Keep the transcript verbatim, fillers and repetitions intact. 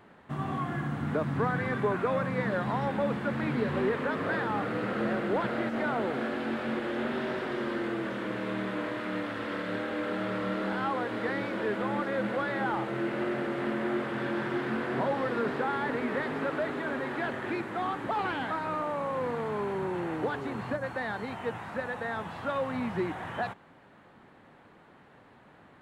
The front end will go in the air almost immediately. It's up now, and watch it go. Alan Gaines is on his way out. Over to the side, he's exhibition, and he just keeps on pulling. Oh! Watch him set it down. He could set it down so easy. That